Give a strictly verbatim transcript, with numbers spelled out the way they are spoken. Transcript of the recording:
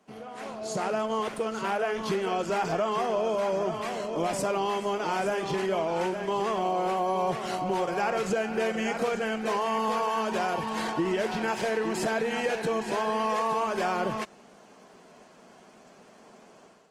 سلاماتون علیک یا زهرا و سلامون علیک یا اما. مرده رو زنده میکنه مادر، یک نخ رو سری تو مادر.